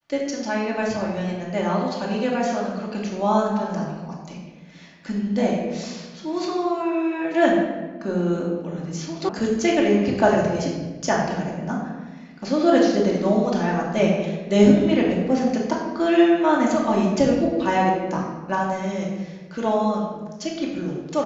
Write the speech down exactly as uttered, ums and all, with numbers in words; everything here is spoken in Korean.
때쯤 자기계발서가 유행했는데 나도 자기계발서는 그렇게 좋아하는 편은 아닌 것 같아. 근데 소설은 그 뭐라 해야 되지? 소설 그 책을 읽기까지가 되게 쉽지 않게 가야 되나? 그러니까 소설의 주제들이 너무 다양한데 내 흥미를 백 퍼센트 딱 끌만해서 아, 이 책을 꼭 봐야겠다 라는 그런 책이 별로 없더라고요.